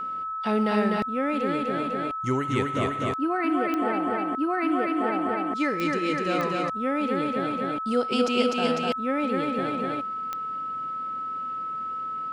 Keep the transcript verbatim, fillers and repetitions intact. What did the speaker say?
Oh no, oh, no. You're an idiot. You're an idiot. You're an idiot. You're an idiot. You're an idiot. You're an idiot. You're an idiot. You're an idiot.